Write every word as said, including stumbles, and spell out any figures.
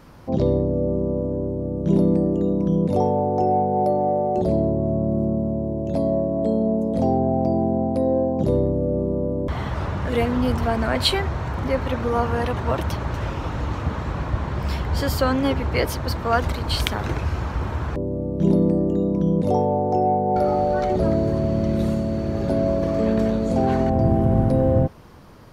Времени два ночи, я прибыла в аэропорт. Все сонная, пипец, поспала три часа.